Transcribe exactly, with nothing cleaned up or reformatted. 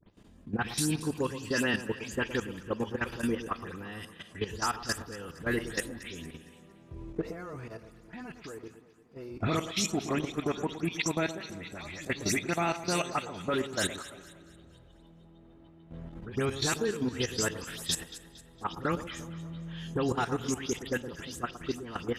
Na snímku pořízeném počítačovým tomografem je patrné, že zásah byl velice účinný. Hrob šípu pronikl do podklíčkové tmy, takže teď vykrvácel a to velice rychle. Kdo zabil muže z ledovce? A proč? Touha rozluštit tento případ přiměla věc